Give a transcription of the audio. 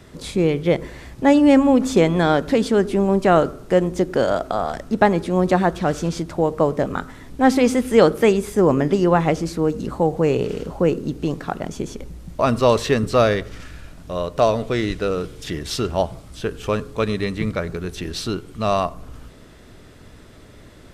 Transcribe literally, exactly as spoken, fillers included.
确认。那因为目前呢，退休的军公教跟这个呃一般的军公教，它调薪是脱钩的嘛？那所以是只有这一次我们例外，还是说以后会会一并考量？谢谢。按照现在呃大王会议的解释哈，关关于年金改革的解释，那